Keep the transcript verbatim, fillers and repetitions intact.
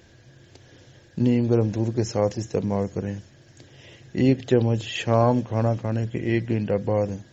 नीम गर्म दूध के साथ इस्तेमाल करें। एक चम्मच शाम खाना खाने के एक घंटा बाद